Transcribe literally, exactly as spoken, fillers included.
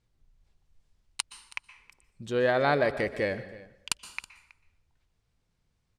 Dzoya la le keke.